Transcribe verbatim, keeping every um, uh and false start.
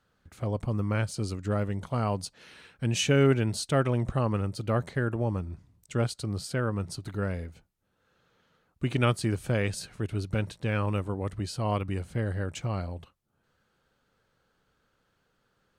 It fell upon the masses of driving clouds, and showed in startling prominence a dark-haired woman, dressed in the cerements of the grave. We could not see the face, for it was bent down over what we saw to be a fair-haired child.